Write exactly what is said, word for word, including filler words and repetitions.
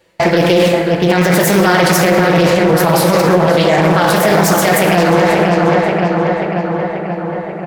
Vydám za předsedu vlády České republiky Bohuslava Sobotku, vydám za předsedu asociace krajů.